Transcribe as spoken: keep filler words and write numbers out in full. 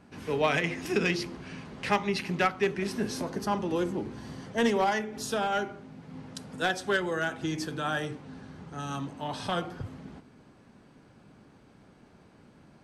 the way that these companies conduct their business. Like, it's unbelievable. Anyway, so that's where we're at here today. Um, I hope